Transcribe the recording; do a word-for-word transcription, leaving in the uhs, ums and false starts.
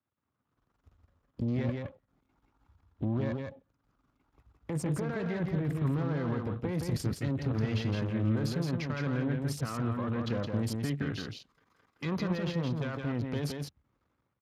Yeah. Yeah. It's a good idea to be familiar with the basics of intonation as you listen and try to mimic the sound of other Japanese speakers. Intonation in Japanese basically